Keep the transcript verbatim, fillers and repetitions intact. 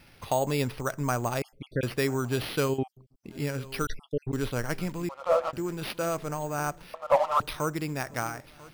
call me and threaten my life because they were just so, you know, church people were just like, I can't believe you're doing this stuff and all that. Targeting that guy.